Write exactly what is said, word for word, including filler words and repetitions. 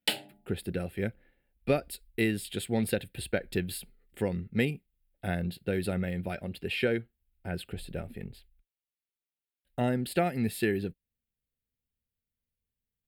Christadelphia, but is just one set of perspectives from me and those I may invite onto this show as Christadelphians. I'm starting this series of